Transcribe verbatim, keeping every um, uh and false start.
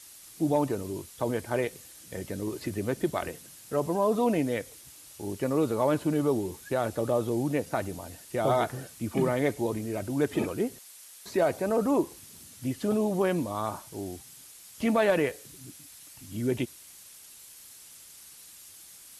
ပူပေါင်းကျွန်တော်တို့ဆောင်ရွက်ထားတဲ့အဲကျွန်တော်တို့အစီအစဉ်ပဲဖြစ်ပါတယ်အဲ့တော့ပထမဆုံးအနေနဲ့ဟိုကျွန်တော်တို့စကားဝိုင်းဆွေးနွေးပွဲကိုဆရာဒေါက်တာဇော်ဦးနဲ့စကြင်ပါတယ်ဆရာကဒီဖိုရမ်ရဲ့ကိုအော်ဒီနေတာတူလည်းဖြစ်တော့လေဆရာကျွန်တော်တို့ဒီဆွေးနွေးပွဲမှာဟိုကျင်းပရတဲ့ရည်ရွယ်ချက်